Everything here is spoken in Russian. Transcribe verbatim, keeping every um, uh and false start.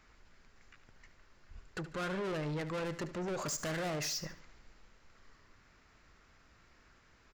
Тупорылая, я говорю, ты плохо стараешься.